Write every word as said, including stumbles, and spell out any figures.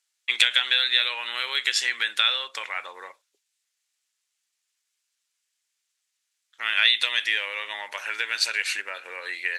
En que ha cambiado el diálogo nuevo y que se ha inventado todo raro, bro. Ahí todo metido, bro, como para hacerte pensar que flipas, bro, y que...